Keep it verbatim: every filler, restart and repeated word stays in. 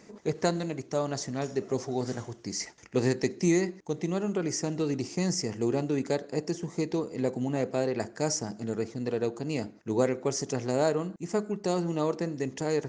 estando en el listado nacional de prófugos de la justicia. Los detectives continuaron realizando diligencias, logrando ubicar a este sujeto en la comuna de Padre Las Casas, en la región de la Araucanía, lugar al cual se trasladaron y facultados de una orden de entrada y